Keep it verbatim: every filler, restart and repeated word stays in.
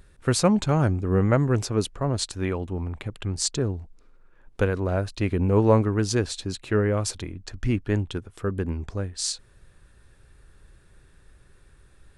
For some time the remembrance of his promise to the old woman kept him still, but at last he could no longer resist his curiosity to peep into the forbidden place.